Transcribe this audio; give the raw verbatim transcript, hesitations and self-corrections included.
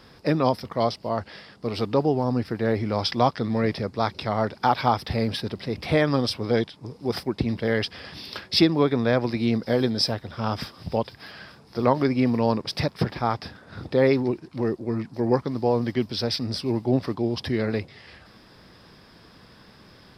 in off the crossbar, but it was a double whammy for Derry. He lost Lachlan Murray to a black card at half time, so to play ten minutes without with fourteen players. Shane Wigan levelled the game early in the second half, but the longer the game went on, it was tit for tat. Derry were, were, were, were working the ball into good positions. We were going for goals too early.